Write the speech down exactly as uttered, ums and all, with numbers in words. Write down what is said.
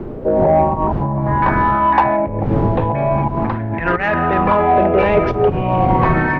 And wrap him up in black skin.